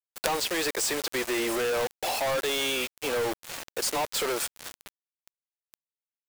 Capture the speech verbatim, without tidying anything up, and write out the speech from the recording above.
dance music, it seems to be the real party, you know, it's not sort of